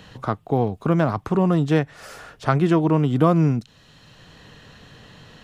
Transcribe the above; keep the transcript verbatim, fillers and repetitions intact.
같고, 그러면 앞으로는 이제 장기적으로는 이런